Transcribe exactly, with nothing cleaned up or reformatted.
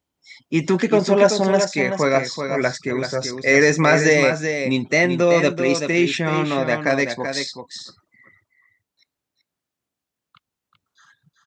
¿Y tú qué consolas son las que juegas o las que usas? ¿Eres más de Nintendo, de PlayStation o de acá de Xbox?